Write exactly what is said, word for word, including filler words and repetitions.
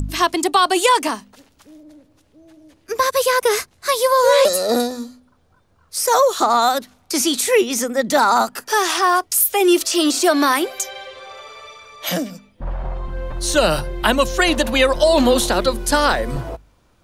What happened to Baba Yaga? Baba Yaga, are you all right? Uh, so hard to see trees in the dark. Perhaps then you've changed your mind? Sir, I'm afraid that we are almost out of time.